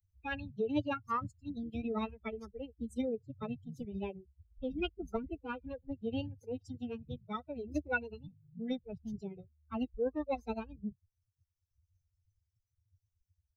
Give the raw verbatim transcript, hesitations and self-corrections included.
కానీ జడేజా హామ్ string injury బారిన పడినప్పుడే physio వచ్చి పరీక్షించి వెళ్లాడు. హెల్మెట్ కు బంతి తాకినప్పుడు జడేజాను పరీక్షించడానికి డాక్టర్ ఎందుకు రాలేదని మూవీ ప్రశ్నించాడు. అది ప్రోటోకాల్ కదా అని